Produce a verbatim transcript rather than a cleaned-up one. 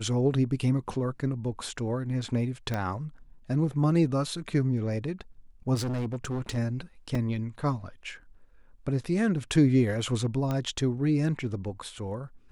years old, he became a clerk in a bookstore in his native town, and with money thus accumulated, was enabled to attend Kenyon College. But at the end of two years was obliged to re-enter the bookstore